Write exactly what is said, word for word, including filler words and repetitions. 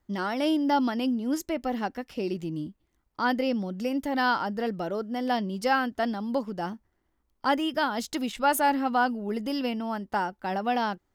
ನಾಳೆಯಿಂದ ಮನೆಗ್ news paper ಹಾಕಕ್ ಹೇಳಿದೀನಿ, ಆದ್ರೆ ಮೊದ್ಲಿನ್ ಥರ ಅದ್ರಲ್ಲ್ ಬರೋದ್ನೆಲ್ಲ ನಿಜ ಅಂತ ನಂಬ್‌ಬಹುದಾ? ಅದೀಗ ಅಷ್ಟ್ ವಿಶ್ವಾಸಾರ್ಹವಾಗ್ ಉಳ್ದಿಲ್ವೇನೋ ಅಂತ ಕಳವಳ ಆಗ್